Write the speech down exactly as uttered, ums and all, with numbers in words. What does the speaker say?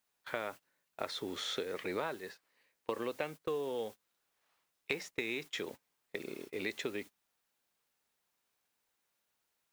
a sus eh, rivales. Por lo tanto, este hecho, el, el hecho de